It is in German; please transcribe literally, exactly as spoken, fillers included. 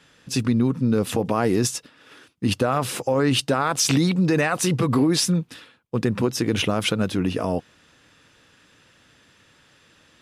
vierzig Minuten vorbei ist. Ich darf euch Darts-Liebenden herzlich begrüßen und den putzigen Schleifstein natürlich auch.